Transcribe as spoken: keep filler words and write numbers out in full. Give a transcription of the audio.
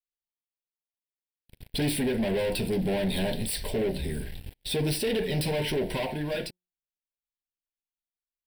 Please forgive my relatively boring hat. It's cold here. So the state of intellectual property rights